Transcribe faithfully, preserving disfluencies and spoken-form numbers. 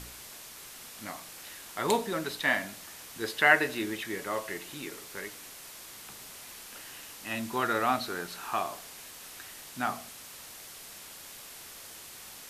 Now, I hope you understand the strategy which we adopted here, correct? And got our answer as half. Now,